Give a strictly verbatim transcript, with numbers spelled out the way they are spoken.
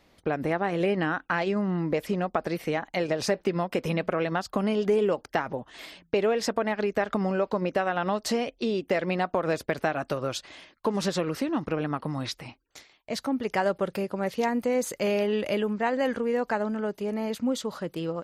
planteaba Elena, hay un vecino, Patricia, el del séptimo, que tiene problemas con el del octavo. Pero él se pone a gritar como un loco en mitad de la noche y termina por despertar a todos. ¿Cómo se soluciona un problema como este? Es complicado porque, como decía antes, el, el umbral del ruido cada uno lo tiene, es muy subjetivo